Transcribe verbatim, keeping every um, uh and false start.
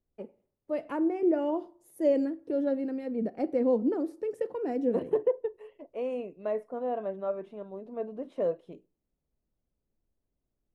Foi a melhor cena que eu já vi na minha vida. É terror? Não, isso tem que ser comédia, velho. Ei, mas quando eu era mais nova, eu tinha muito medo do Chuck.